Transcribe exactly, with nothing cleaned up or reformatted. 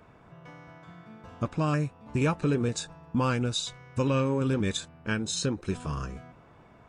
Apply the upper limit, minus the lower limit, and simplify.